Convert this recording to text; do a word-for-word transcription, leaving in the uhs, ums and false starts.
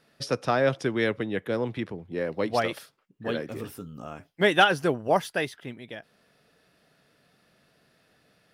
attire to wear when you're grilling people. Yeah, white, white stuff. White everything. Aye. Mate, that is the worst ice cream to get.